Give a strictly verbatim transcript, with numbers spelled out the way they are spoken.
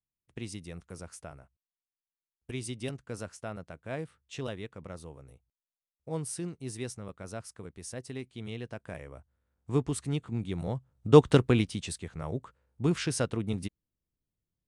Президент Казахстана. Президент Казахстана Токаев – человек образованный. Он сын известного казахского писателя Кемеля Токаева, выпускник МГИМО, доктор политических наук, бывший сотрудник